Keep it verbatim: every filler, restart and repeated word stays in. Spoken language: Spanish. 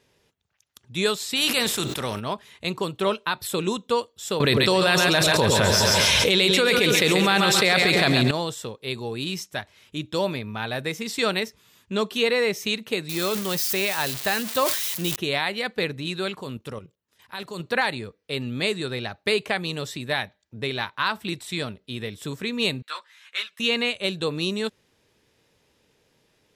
Dios sigue en su trono, en control absoluto sobre, sobre todas, todas las, las cosas. cosas. El hecho de que el ser humano sea pecaminoso, egoísta y tome malas decisiones no quiere decir que Dios no esté al tanto ni que haya perdido el control. Al contrario, en medio de la pecaminosidad, de la aflicción y del sufrimiento, Él tiene el dominio